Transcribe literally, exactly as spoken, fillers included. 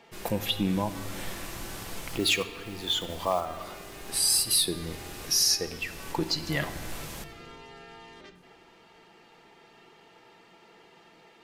Confinement, les surprises sont rares, si ce n'est celles du quotidien.